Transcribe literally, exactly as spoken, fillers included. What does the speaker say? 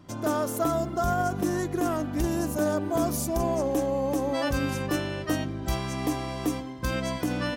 Da saudade grandes emoções.